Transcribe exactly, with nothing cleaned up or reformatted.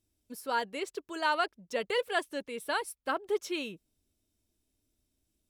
स्वादिष्ट पुलावक जटिल प्रस्तुतिसँ स्तब्ध छी।